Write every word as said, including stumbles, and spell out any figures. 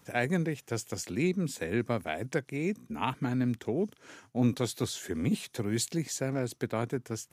eigentlich, dass das Leben selber weitergeht nach meinem Tod und dass das für mich tröstlich sei, weil es bedeutet, dass